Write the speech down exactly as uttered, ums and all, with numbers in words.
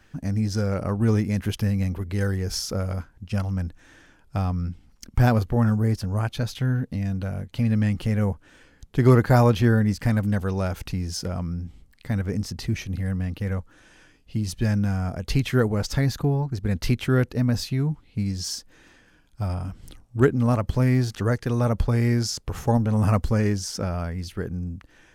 and he's a, a really interesting and gregarious uh, gentleman. Um, Pat was born and raised in Rochester and uh, came to Mankato to go to college here, and he's kind of never left. He's um, kind of an institution here in Mankato. He's been uh, a teacher at West High School. He's been a teacher at M S U. He's uh, written a lot of plays, directed a lot of plays, performed in a lot of plays. Uh, he's written